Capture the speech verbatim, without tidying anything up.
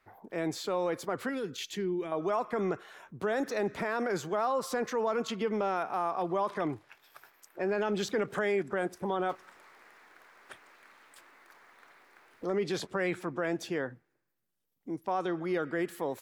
And so it's my privilege to uh, welcome Brent and Pam as well. Central, why don't you give them a, a, a welcome? And then I'm just going to pray. Brent, come on up. Let me just pray for Brent here. And Father, we are grateful